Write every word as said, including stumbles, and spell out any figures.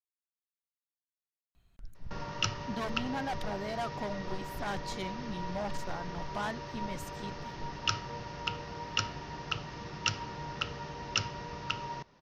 Domina la pradera con huizache, mimosa, nopal y mezquite.